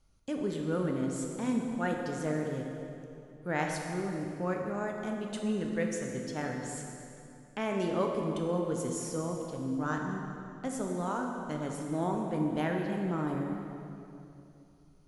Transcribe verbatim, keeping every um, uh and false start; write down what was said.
It was ruinous and quite deserted. Grass grew in the courtyard and between the bricks of the terrace, and the oaken door was as soft and rotten as a log that has long been buried in mire.